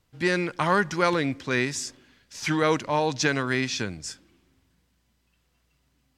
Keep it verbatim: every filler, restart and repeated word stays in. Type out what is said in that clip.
been our dwelling place throughout all generations.